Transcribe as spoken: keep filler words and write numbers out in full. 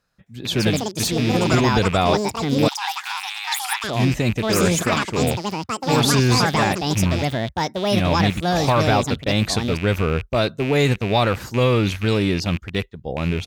sort of describe a little bit about what you think that there are structural forces that can, you know, maybe carve out the banks of the river, but the way that the water flows really is unpredictable, and there's